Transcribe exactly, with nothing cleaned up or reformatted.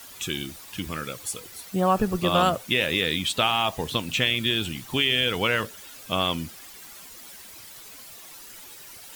to two hundred episodes. Yeah, a lot of people give um, up. Yeah, yeah. You stop or something changes or you quit or whatever. Um,